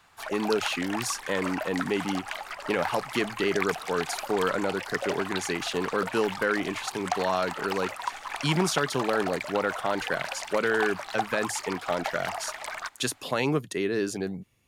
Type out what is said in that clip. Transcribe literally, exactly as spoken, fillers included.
in those shoes and, and maybe, you know, help give data reports for another crypto organization, or build very interesting blog, or like even start to learn like what are contracts, what are events in contracts. Just playing with data is an